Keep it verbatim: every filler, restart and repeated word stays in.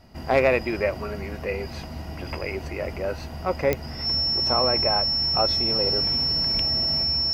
I gotta do that one of these days. Just lazy, I guess. Okay, that's all I got. I'll see you later.